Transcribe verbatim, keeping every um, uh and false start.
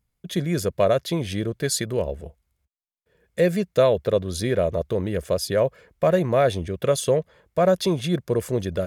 utiliza para atingir o tecido-alvo. É vital traduzir a anatomia facial para a imagem de ultrassom para atingir profundidades